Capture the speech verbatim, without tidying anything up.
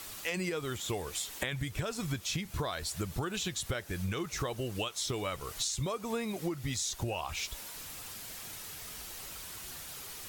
any other source. And because of the cheap price, the British expected no trouble whatsoever. Smuggling would be squashed.